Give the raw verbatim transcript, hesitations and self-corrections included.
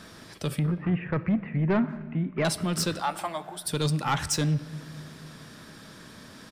Da findet sich Rapid wieder, die erstmals seit Anfang August zweitausendachtzehn